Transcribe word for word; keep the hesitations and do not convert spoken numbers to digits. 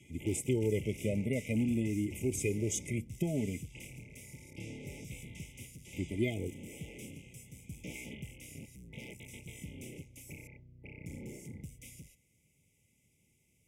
di queste ore, perché Andrea Camilleri forse è lo scrittore italiano